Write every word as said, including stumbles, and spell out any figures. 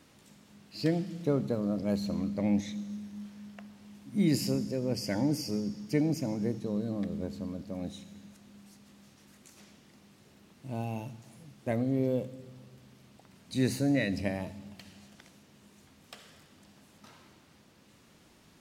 心就叫那个什么东西，意识这个想识精神的作用是个什么东西啊？等于几十年前